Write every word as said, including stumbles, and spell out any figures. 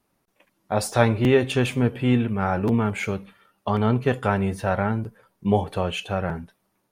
از تنگی چشم پیل معلومم شد آنان که غنیترند محتاجترند.